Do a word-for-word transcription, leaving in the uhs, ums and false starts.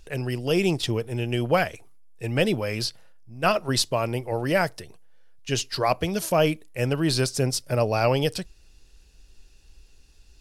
and relating to it in a new way. In many ways, not responding or reacting, just dropping the fight and the resistance and allowing it to